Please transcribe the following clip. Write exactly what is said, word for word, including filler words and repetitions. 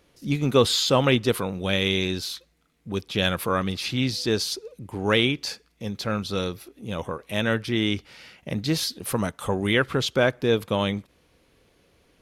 You can go so many different ways with Jennifer. I mean, she's just great in terms of, you know, her energy, and just from a career perspective, going